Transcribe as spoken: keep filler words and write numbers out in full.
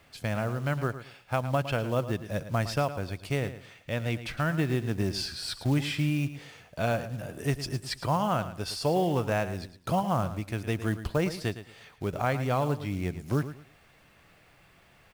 fan. I remember how much I loved it at myself as a kid, and they've turned it into this squishy. Uh, it's it's gone. The soul of that is gone because they've replaced it with ideology and virtue.